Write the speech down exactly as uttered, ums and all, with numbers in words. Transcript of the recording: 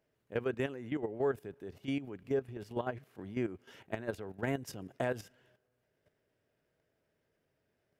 Evidently, you were worth it, that he would give his life for you. And as a ransom, as